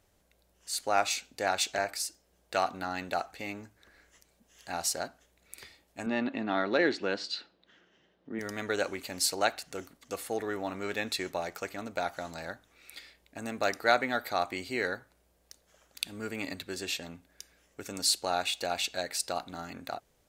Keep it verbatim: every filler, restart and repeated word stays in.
splash dash x dot nine dot ping asset. And then in our layers list, we remember that we can select the, the folder we want to move it into by clicking on the background layer, and then by grabbing our copy here and moving it into position within the splash dash x dot nine.